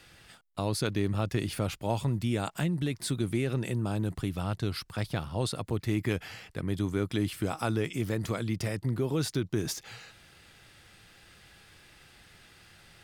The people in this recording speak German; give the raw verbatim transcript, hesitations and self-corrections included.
Außerdem hatte ich versprochen, dir Einblick zu gewähren in meine private Sprecher-Hausapotheke, damit du wirklich für alle Eventualitäten gerüstet bist.